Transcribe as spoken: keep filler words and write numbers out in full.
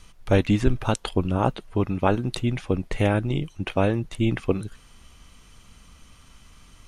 Bei diesem Patronat wurden Valentin von Terni und Valentin von